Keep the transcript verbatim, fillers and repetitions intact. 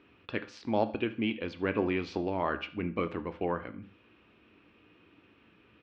take a small bit of meat as readily as a large when both are before him.